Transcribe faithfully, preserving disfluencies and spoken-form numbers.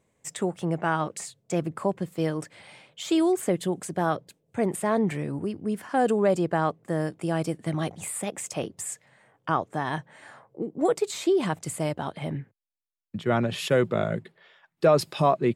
Talking about David Copperfield, she also talks about Prince Andrew. We, we've heard already about the, the idea that there might be sex tapes out there. What did she have to say about him? Joanna Sjoberg does partly